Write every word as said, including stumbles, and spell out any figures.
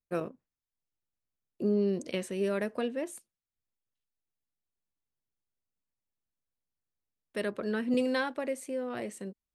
Pero, mm, ¿esa y ahora cuál ves? Pero por- no es ni nada parecido a ese.